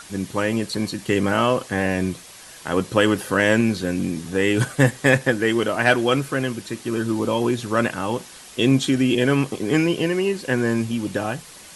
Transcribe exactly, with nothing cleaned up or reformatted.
been playing it since it came out, and I would play with friends, and they they would. I had one friend in particular who would always run out into the in, in the enemies, and then he would die.